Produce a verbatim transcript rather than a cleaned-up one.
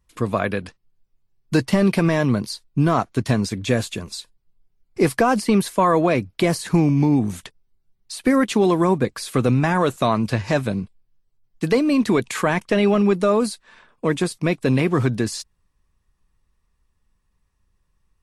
provided. The Ten Commandments, not the Ten Suggestions. If God seems far away, guess who moved? Spiritual aerobics for the marathon to heaven. Did they mean to attract anyone with those, or just make the neighborhood dis-